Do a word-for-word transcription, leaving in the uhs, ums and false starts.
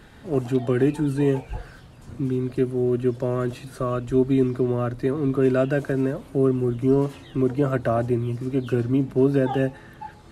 और जो बड़े चूज़े हैं बीन के वो जो पाँच सात जो भी उनको मारते हैं उनको इलादा करना है और मुर्गियों मुर्गियां हटा देनी है, क्योंकि गर्मी बहुत ज़्यादा है।